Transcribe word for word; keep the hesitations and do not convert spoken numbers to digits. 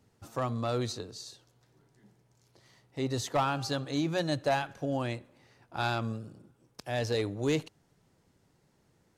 from Moses. He describes them even at that point um, as a wicked